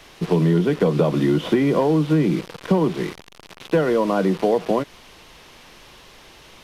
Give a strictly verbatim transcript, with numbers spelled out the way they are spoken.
Full music of W C O Z, Cozy, Stereo ninety-four point